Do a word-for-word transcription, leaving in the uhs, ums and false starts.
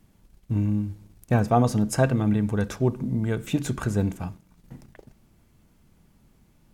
Ja, es war immer so eine Zeit in meinem Leben, wo der Tod mir viel zu präsent war.